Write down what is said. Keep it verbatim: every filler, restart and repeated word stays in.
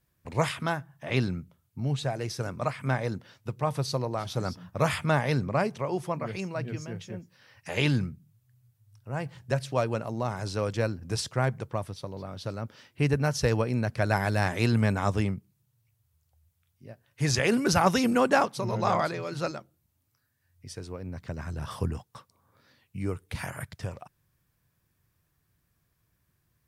Rahmah, ilm. Musa alayhi salam, Rahmah, ilm. The Prophet sallallahu alayhi wa sallam, Rahmah, ilm, right? Ra'ufun Rahim, yes, like yes, you mentioned. Yes, yes. Ilm. Right? That's why when Allah Azza wa Jal described the Prophet sallallahu alayhi wa sallam, He did not say, وَإِنَّكَ لَعَلَىٰ عِلْمٍ عَظِيمٍ. Yeah. His ilm is azim, no doubt, sallallahu alayhi wa sallam. He says, وَإِنَّكَ لَعَلَىٰ خُلُقٍ. Your character